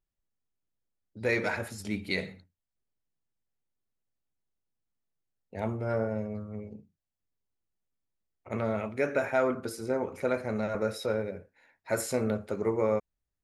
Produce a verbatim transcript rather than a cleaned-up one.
ده يبقى حافز ليك يعني. يا عم آه، انا بجد هحاول، بس زي ما قلت لك انا بس حاسس ان التجربة